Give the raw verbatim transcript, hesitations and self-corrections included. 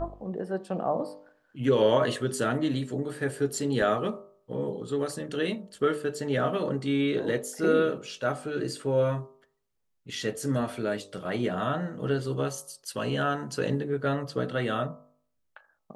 Und ist es schon aus? Ja, ich würde sagen, die lief ungefähr vierzehn Jahre, oh, sowas in dem Dreh, zwölf, vierzehn Jahre. Und die Okay. letzte Staffel ist vor, ich schätze mal, vielleicht drei Jahren oder sowas, zwei Jahren zu Ende gegangen, zwei, drei Jahren.